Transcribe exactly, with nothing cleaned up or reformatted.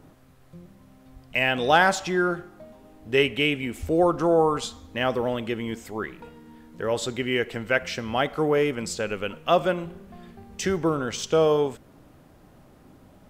And last year, they gave you four drawers. Now they're only giving you three. They're also giving you a convection microwave instead of an oven, two burner stove,